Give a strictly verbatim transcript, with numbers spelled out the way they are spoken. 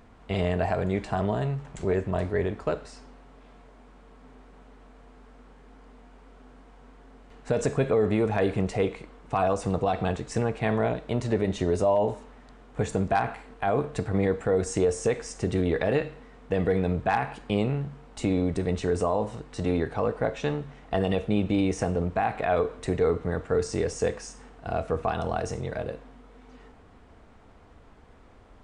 And I have a new timeline with my graded clips. So that's a quick overview of how you can take files from the Blackmagic Cinema camera into DaVinci Resolve, push them back out to Premiere Pro C S six to do your edit, then bring them back in to DaVinci Resolve to do your color correction, and then if need be, send them back out to Adobe Premiere Pro C S six uh, for finalizing your edit.